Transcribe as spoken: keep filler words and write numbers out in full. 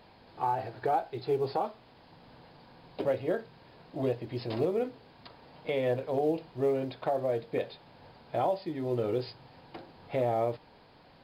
I have got a table saw right here with a piece of aluminum and an old ruined carbide bit. I also, you will notice, have